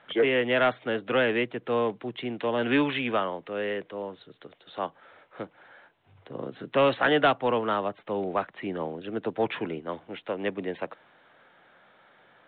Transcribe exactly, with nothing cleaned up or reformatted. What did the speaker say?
tie nerastné zdroje, viete, to Putin to len využíva, no. To je, to, to, to sa... To, to sa nedá porovnávať s tou vakcínou, že sme to počuli, no. Už to nebudem sa...